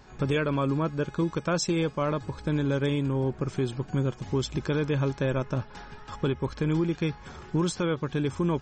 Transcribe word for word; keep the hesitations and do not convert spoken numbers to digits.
په دې اړه معلومات درکو. که تاسو یې په اړه پوښتنې لرئ نو پر فیسبوک مې درته پوسټ لیکل دي، هلته راته خپل پوښتنې ولیکئ. ورسته په ټلیفون